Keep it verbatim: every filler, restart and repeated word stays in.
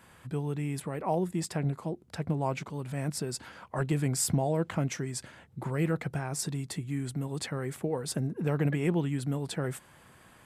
abilities, right? All of these technical technological advances are giving smaller countries greater capacity to use military force, and they're going to be able to use military force